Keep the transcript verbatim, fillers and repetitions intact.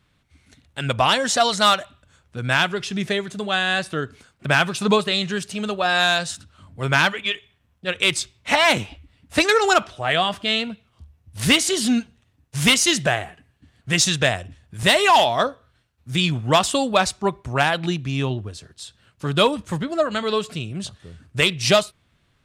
and the buy or sell is not the Mavericks should be favorites in the West, or the Mavericks are the most dangerous team in the West, or the Mavericks, you know, it's, hey, think they're going to win a playoff game? This is, this is bad. This is bad. They are the Russell Westbrook, Bradley Beal Wizards. For those, for people that remember those teams, okay. they just